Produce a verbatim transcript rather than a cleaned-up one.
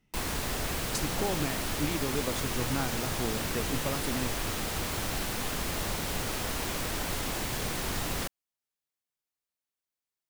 Siccome lì doveva soggiornare la corte, il palazzo viene